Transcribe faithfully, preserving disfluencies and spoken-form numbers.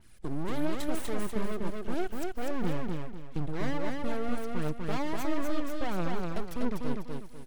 The marriage was celebrated with great splendor, and all the fairies by thousands of crowds attended.